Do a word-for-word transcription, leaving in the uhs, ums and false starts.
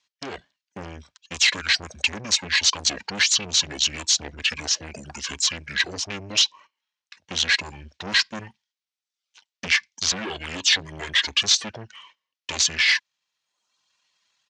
Ja, ähm, jetzt stecke ich mittendrin, jetzt will ich das Ganze auch durchziehen. Es sind also jetzt noch mit jeder Folge ungefähr zehn, die ich aufnehmen muss, bis ich dann durch bin. Ich sehe aber jetzt schon in meinen Statistiken, dass ich